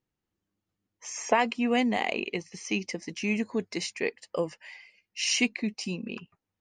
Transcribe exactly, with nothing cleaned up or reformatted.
Saguenay is the seat of the judicial district of Chicoutimi.